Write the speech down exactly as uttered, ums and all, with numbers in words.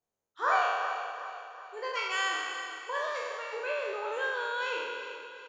เฮ้ยยูจะแต่งงานเมื่อไหร่ทำไมกูไม่เห็นรู้เรื่องเลย